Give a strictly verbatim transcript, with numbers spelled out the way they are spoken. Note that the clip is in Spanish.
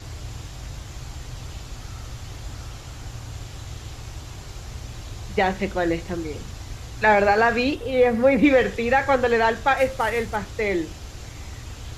Ya sé cuál es también. La verdad la vi y es muy divertida cuando le da el, pa- el pa- el pastel.